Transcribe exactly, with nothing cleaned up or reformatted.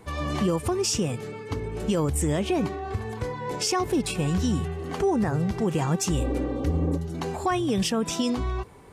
有风险，有责任，消费权益不能不了解。欢迎收听